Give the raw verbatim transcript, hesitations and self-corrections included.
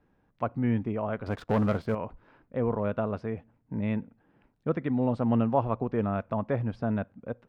vaikka myyntiä aikaiseksi, konversio, euroja ja tällaisia, niin jotenkin mulla on semmoinen vahva kutina, että on tehnyt sen, että, että